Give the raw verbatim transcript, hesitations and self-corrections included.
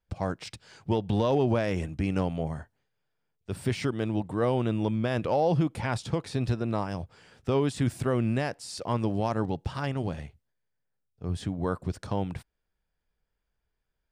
parched, will blow away and be no more. The fishermen will groan and lament, all who cast hooks into the Nile. Those who throw nets on the water will pine away. Those who work with combed